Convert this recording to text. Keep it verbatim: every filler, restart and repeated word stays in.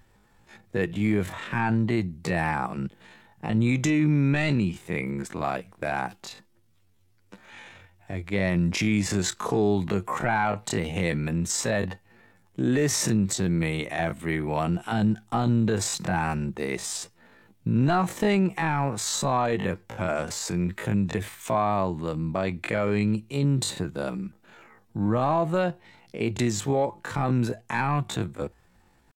that you have handed down, and you do many things like that. Again, Jesus called the crowd to him and said, "Listen to me, everyone, and understand this. Nothing outside a person can defile them by going into them. Rather, it is what comes out of a